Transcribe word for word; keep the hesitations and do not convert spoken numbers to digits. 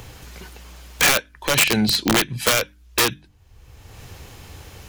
Pat questions with that it